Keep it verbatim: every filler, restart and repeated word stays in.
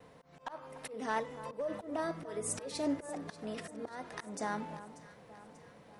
अब फिलहाल Golconda police station पर अपनी खिदमत अंजाम